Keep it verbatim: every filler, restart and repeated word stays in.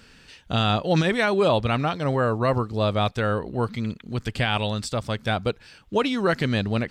Uh, well, maybe I will, but I'm not going to wear a rubber glove out there working with the cattle and stuff like that. But what do you recommend when it